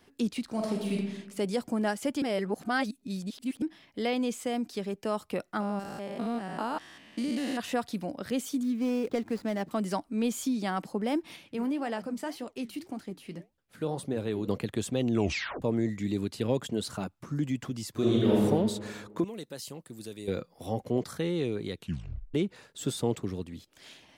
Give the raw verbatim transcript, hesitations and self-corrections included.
Étude contre étude, c'est-à-dire qu'on a cette email, l'A N S M qui rétorque un A, les chercheurs qui vont récidiver quelques semaines après en disant « mais si, il y a un problème », et on est voilà comme ça sur étude contre étude. Florence Méréau, dans quelques semaines, la formule du Levothyrox ne sera plus du tout disponible en France. Comment les patients que vous avez rencontrés et à qui vous parlez se sentent aujourd'hui ?